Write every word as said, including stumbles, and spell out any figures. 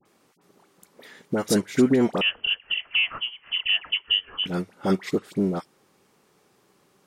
Nach seinem Studium brachte er Handschriften nach.